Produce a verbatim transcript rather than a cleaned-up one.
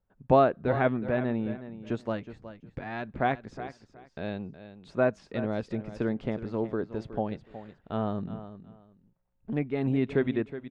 but there haven't been any just like bad practices, and so that's interesting considering camp is over at this point. Um, and again, he attributed